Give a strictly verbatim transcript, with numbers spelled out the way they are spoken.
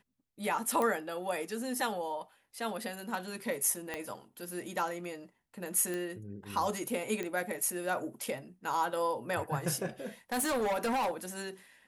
亚洲人的胃，就是像我像我先生他就是可以吃那种就是意大利面，可能吃嗯嗯，好几天，一个礼拜可以吃在五天，然后他都没有关系。但是我的话，我就是